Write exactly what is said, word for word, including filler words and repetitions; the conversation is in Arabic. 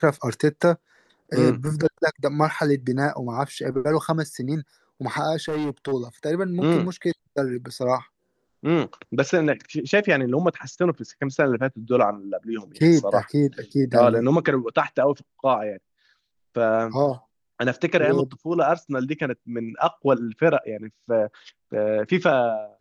في ارتيتا آه، امم بيفضل يقول لك ده مرحله بناء وما اعرفش ايه، بقاله خمس سنين وما حققش اي بطوله، فتقريبا ممكن امم مشكله المدرب بصراحه. امم بس انك شايف يعني ان هم اتحسنوا في الكام سنه اللي فاتت دول عن اللي قبليهم يعني اكيد الصراحه. اكيد اكيد اه لان يعني. هم كانوا تحت قوي في القاع يعني. ف اه انا افتكر ايام و- الطفوله ارسنال دي كانت من اقوى الفرق يعني في في فيفا